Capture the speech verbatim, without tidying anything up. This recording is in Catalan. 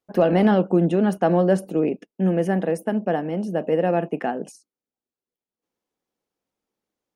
Actualment el conjunt està molt destruït, només en resten paraments de pedra verticals.